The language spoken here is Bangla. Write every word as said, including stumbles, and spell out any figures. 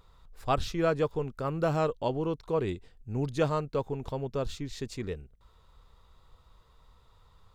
ফার্সিরা যখন কান্দাহার অবরোধ করে, নূরজাহান তখন ক্ষমতার শীর্ষে ছিলেন।